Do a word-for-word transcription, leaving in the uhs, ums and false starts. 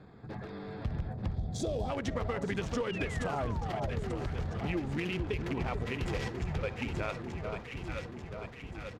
So, how would you prefer to be destroyed this time? You really think you have anything, Vegeta? Vegeta? Vegeta?